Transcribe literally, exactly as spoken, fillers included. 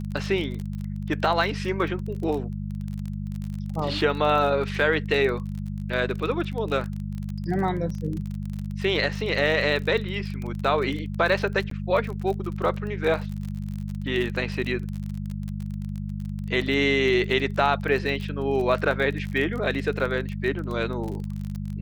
assim, que tá lá em cima junto com o Corvo. Ah. Se chama Fairy Tail. É, depois eu vou te mandar. Me manda assim. Sim, é, assim, é, é belíssimo e tal. E parece até que foge um pouco do próprio universo que ele tá inserido. Ele, ele tá presente no Através do Espelho, Alice Através do Espelho, não é no,